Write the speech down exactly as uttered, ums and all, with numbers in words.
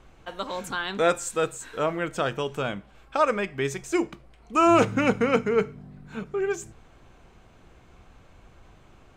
The whole time. That's that's. I'm gonna talk the whole time. How to make basic soup. Look at this.